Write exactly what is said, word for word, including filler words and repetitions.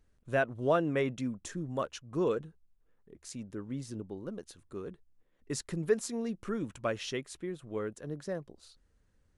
That one may do too much good, exceed the reasonable limits of good, is convincingly proved by Shakespeare's words and examples.